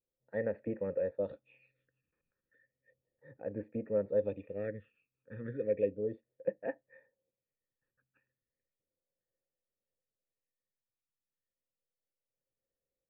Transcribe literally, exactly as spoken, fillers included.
Einer speedrunnt einfach. Du speedrunnst einfach die Fragen. Dann bist aber gleich durch.